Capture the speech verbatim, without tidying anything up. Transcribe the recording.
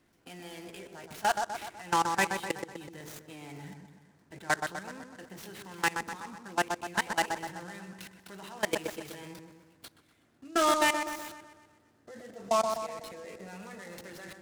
and then it lights up, and I'll try to show you this in a dark room, but this is from my mom for like a nightlight in her room for the holiday season. Nice! Where did the box go to it? And I'm wondering if there's